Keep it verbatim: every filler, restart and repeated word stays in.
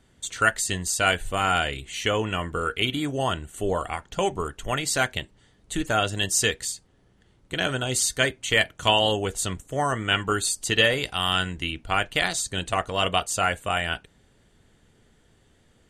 Treks in Sci-Fi, show number eighty-one for October twenty-second, two thousand six. Gonna have a nice Skype chat call with some forum members today on the podcast. Gonna talk a lot about sci-fi on